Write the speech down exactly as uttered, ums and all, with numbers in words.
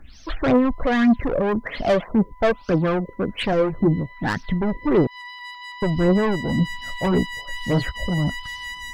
Frale clung to Oakes as he spoke the words that showed he was not to be fooled. The real one, Oakes, was correct.